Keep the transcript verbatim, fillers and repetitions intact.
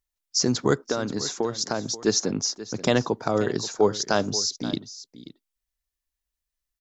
Since work done Since is work force done times is force distance, distance, mechanical power mechanical is force, power times, is force speed. times speed.